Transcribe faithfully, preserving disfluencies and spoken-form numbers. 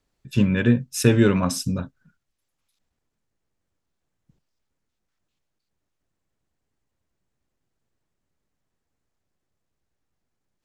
filmleri seviyorum aslında.